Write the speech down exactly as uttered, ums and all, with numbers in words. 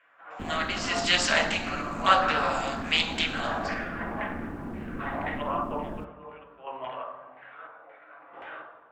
No, this is just, I think, not the main team now.